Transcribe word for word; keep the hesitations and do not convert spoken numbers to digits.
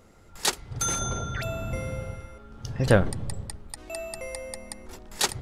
Hết rồi.